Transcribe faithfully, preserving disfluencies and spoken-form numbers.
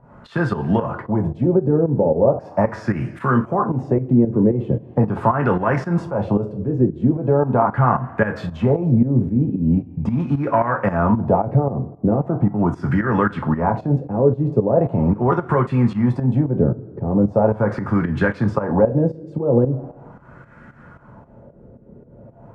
Chiseled look with Juvederm Volux X C. For important safety information and to find a licensed specialist, visit Juvederm dot com. That's J U V E D E R M dot com. Not for people with severe allergic reactions, allergies to lidocaine, or the proteins used in Juvederm. Common side effects include injection site redness, swelling,